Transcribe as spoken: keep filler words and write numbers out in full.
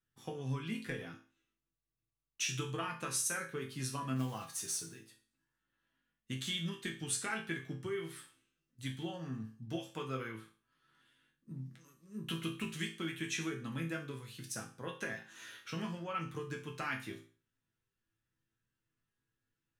фахового лікаря чи до брата з церкви, який з вами на лавці сидить? Який, ну, типу, скальпель купив, диплом Бог подарив. Тобто тут відповідь очевидна, ми йдемо до фахівця. Проте, що ми говоримо про депутатів,